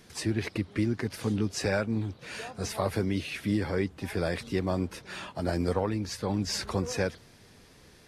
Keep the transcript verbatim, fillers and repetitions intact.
Zürich gepilgert von Luzern. Das war für mich wie heute vielleicht jemand an ein Rolling Stones Konzert